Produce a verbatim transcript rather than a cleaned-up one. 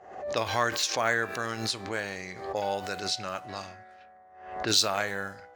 The heart's fire burns away all that is not love, desire,